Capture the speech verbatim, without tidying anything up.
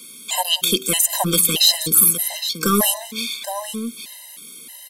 Keep this conversation going.